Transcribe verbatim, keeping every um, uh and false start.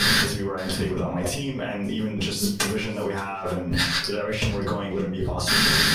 to be where I am today without my team, and even just the vision that we have and the direction we're going wouldn't be possible.